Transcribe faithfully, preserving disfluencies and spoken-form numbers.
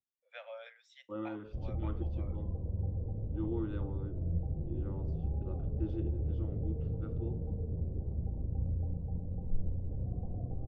vers, heu, le site, Ouais, bah, ouais, pour, heu, effectivement, bah, pour, heu effectivement. L'euro, il est en il est en il a dég il est déjà en route vers toi.